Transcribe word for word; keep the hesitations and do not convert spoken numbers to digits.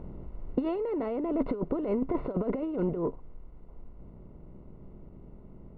ఈయన నయనల చూపులెంత సొబగై ఉండు.